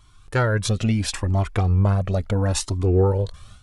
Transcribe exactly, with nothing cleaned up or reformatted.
Guards at least were not gone mad like the rest of the world.